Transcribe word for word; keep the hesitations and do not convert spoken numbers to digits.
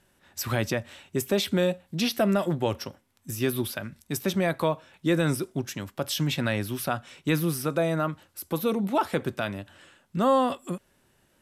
Słuchajcie, jesteśmy gdzieś tam na uboczu z Jezusem. Jesteśmy jako jeden z uczniów. Patrzymy się na Jezusa. Jezus zadaje nam z pozoru błahe pytanie. No,